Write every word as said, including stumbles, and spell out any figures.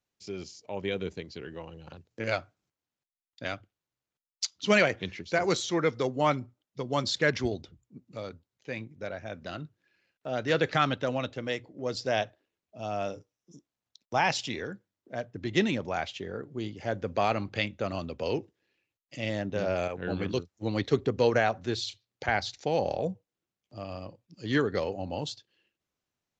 versus all the other things that are going on. Yeah. Yeah. So anyway, that was sort of the one, the one scheduled uh, thing that I had done. Uh, the other comment I wanted to make was that uh, last year, at the beginning of last year, we had the bottom paint done on the boat. And uh, yeah, when we looked, when we took the boat out this past fall, uh, a year ago almost,